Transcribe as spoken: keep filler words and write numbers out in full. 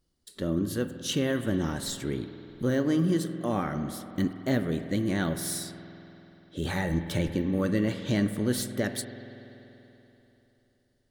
Stones of Chervanastri, flailing his arms and everything else. He hadn't taken more than a handful of steps